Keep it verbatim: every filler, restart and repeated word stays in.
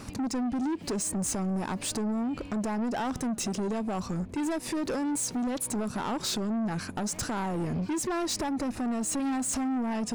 mit dem beliebtesten Song der Abstimmung und damit auch dem Titel der Woche. Dieser führt uns, wie letzte Woche auch schon, nach Australien. Diesmal stammt er von der Singer-Songwriterin